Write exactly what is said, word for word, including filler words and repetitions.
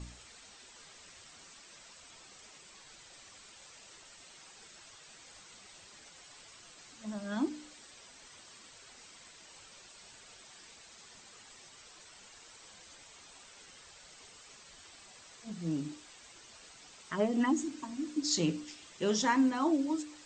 Aham. Uhum. Aí nessa parte, eu já não uso